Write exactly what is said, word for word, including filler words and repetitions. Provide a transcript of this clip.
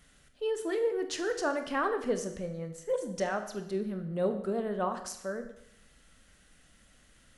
He is leaving the church on account of his opinions. His doubts would do him no good at Oxford.